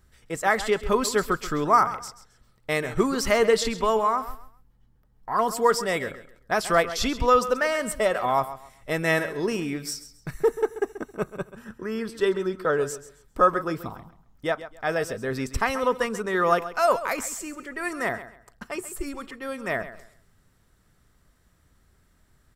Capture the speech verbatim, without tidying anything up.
It's actually a poster for True Lies. And whose head does she blow off? Arnold Schwarzenegger. That's right. She blows the man's head off and then leaves leaves Jamie Lee Curtis perfectly fine. Yep, as I said, there's these tiny little things in there you're like, oh, I see what you're doing there. I see what you're doing there.